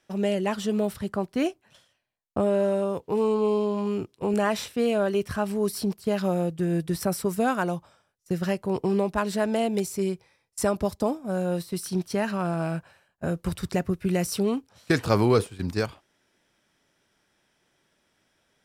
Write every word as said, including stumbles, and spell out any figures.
désormais largement fréquenté. Euh, on, on a achevé euh, les travaux au cimetière euh, de, de Saint-Sauveur. Alors, c'est vrai qu'on n'en parle jamais, mais c'est, c'est important, euh, ce cimetière, euh, euh, pour toute la population. Quels travaux à ce cimetière ?